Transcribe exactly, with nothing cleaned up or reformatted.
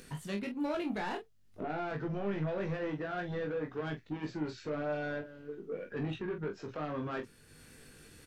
Good morning, Brad. Uh, good morning, Holly. How are you going? Yeah, the Grain Producers uh, Initiative. It's a farmer made